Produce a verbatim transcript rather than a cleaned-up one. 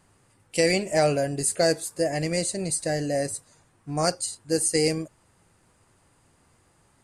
Kevin Eldon describes the animation style as "much the same